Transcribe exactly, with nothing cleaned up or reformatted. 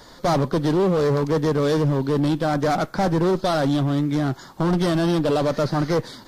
ਭਾਵਕ ਜ਼ਰੂਰ ਹੋਏ ਹੋਗੇ, ਜੇ ਰੋਏ ਹੋਗੇ, ਨਹੀਂ ਤਾਂ ਜਾਂ ਅੱਖਾਂ ਜ਼ਰੂਰ ਭਰ ਆਈਆਂ ਹੋਣਗੀਆਂ ਹੋਣਗੀਆਂ ਇਹਨਾਂ ਦੀਆਂ ਗੱਲਾਂ ਬਾਤਾਂ ਸੁਣ ਕੇ।